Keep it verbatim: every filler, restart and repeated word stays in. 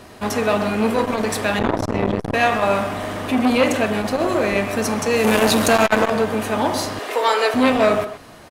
vers de nouveaux plans d'expérience et j'espère euh, publier très bientôt et présenter mes résultats lors de conférences pour un avenir euh,